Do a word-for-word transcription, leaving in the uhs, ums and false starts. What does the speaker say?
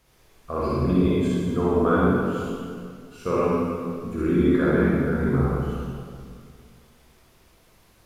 Els homínids no humans són jurídicament animals.